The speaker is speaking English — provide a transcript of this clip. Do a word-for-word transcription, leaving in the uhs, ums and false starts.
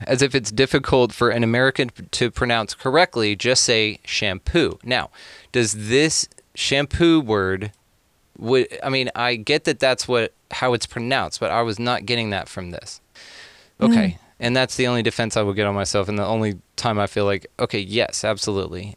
As if it's difficult for an American to pronounce correctly, just say shampoo. Now, does this shampoo word, would, I mean, I get that that's what how it's pronounced, but I was not getting that from this. Okay, mm. and that's the only defense I will get on myself, and the only time I feel like, okay, yes, absolutely.